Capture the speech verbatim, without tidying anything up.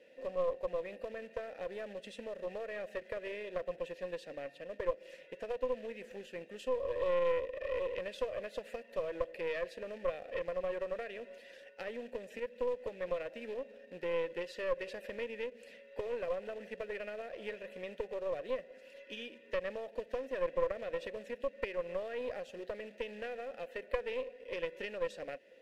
Como, como bien comenta, había muchísimos rumores acerca de la composición de esa marcha, ¿no? Pero estaba todo muy difuso. Incluso eh, en, esos, en esos factos en los que a él se lo nombra hermano mayor honorario, hay un concierto conmemorativo de, de, ese, de esa efeméride con la Banda Municipal de Granada y el Regimiento Córdoba diez. Y tenemos constancia del programa de ese concierto, pero no hay absolutamente nada acerca del estreno de esa marcha.